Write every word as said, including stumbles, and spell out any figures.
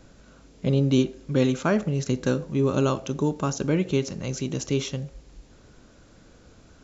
and indeed barely five minutes later we were allowed to go past the barricades and exit the station